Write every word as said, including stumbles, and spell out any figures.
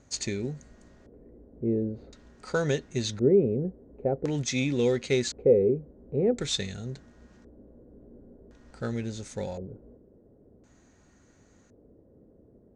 two is Kermit is green, capital G, lowercase k, ampersand, Kermit is a frog.